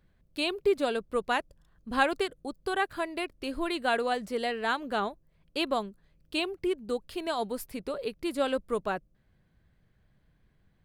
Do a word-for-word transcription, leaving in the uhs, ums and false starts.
কেম্পটি জলপ্রপাত ভারতের উত্তরাখণ্ডের তেহরি গাড়োয়াল জেলার রাম গাঁও এবং কেম্পটির দক্ষিণে অবস্থিত একটি জলপ্রপাত।